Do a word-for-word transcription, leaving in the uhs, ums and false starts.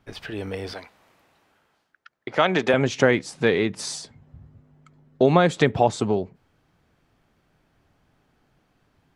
It's pretty amazing. It kind of demonstrates that it's almost impossible